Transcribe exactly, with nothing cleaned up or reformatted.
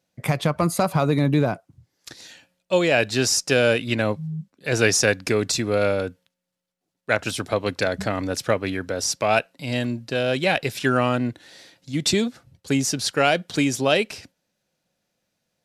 catch up on stuff? How are they going to do that? Oh yeah. Just, uh, you know, as I said, go to, uh, Raptors Republic dot com. That's probably your best spot. And, uh, yeah, if you're on YouTube, please subscribe, please like,